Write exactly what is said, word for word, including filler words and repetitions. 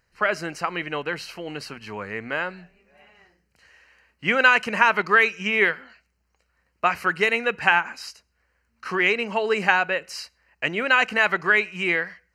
presence, how many of you know there's fullness of joy? Amen? Amen. You and I can have a great year by forgetting the past, creating holy habits, and you and I can have a great year